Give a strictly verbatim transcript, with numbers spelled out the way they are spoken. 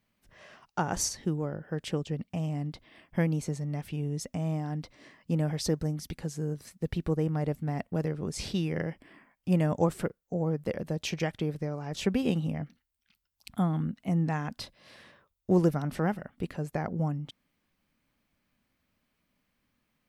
us, who were her children, and her nieces and nephews, and, you know, her siblings, because of the people they might have met, whether it was here, you know, or for, or the, the trajectory of their lives for being here. Um, and that will live on forever, because that one